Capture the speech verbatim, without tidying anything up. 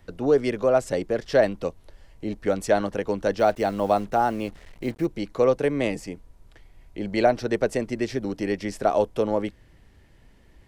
due virgola sei per cento. Il più anziano tra i contagiati ha novanta anni, il più piccolo tre mesi. Il bilancio dei pazienti deceduti registra otto nuovi